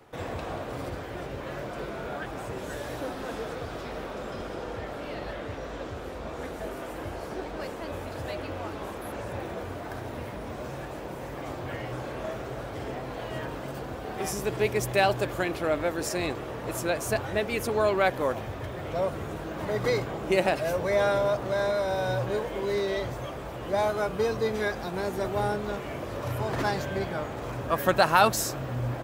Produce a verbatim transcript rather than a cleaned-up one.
This is the biggest Delta printer I've ever seen. It's maybe it's a world record. No, maybe. Yeah. Uh, we are we are uh, we, we we are building another one four times bigger. Oh, for the house?